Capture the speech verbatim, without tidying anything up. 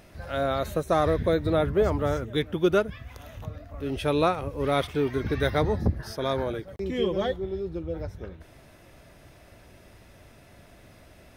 আস্তে আস্তে আরও কয়েকজন আসবে, আমরা গেট টুগেদার, তো ইনশাল্লাহ ওরা আসলে ওদেরকে দেখাবো। আসসালামু আলাইকুম।